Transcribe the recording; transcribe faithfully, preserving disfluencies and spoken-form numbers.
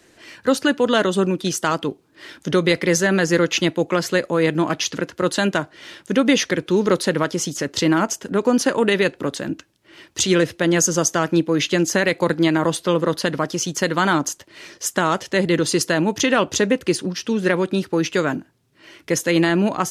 Rostly podle rozhodnutí státu. V době krize meziročně poklesly o jedno a čtvrt procenta. V době škrtů v roce dva tisíce třináct dokonce o devět procent. Příliv peněz za státní pojištěnce rekordně narostl v roce dva tisíce dvanáct. Stát tehdy do systému přidal přebytky z účtů zdravotních pojišťoven. Ke stejnému a